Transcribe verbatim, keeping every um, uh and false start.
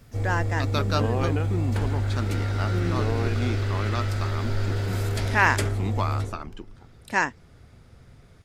ตราการอัตราการเพิ่มขึ้นทั่วโลกเฉลี่ยแล้วก็อยู่ที่ร้อยละสามจุดค่ะสูงกว่าสามจุดค่ะ